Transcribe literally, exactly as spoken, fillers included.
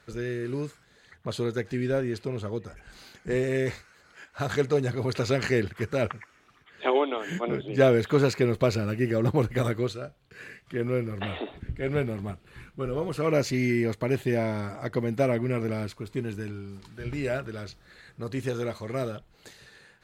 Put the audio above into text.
de luz, más horas de actividad y esto nos agota. Eh, Ángel Toña, ¿cómo estás, Ángel? ¿Qué tal? Bueno, bueno, sí. Ya ves, cosas que nos pasan aquí, que hablamos de cada cosa, que no es normal, que no es normal. Bueno, vamos ahora, si os parece, a, a comentar algunas de las cuestiones del, del día, de las noticias de la jornada.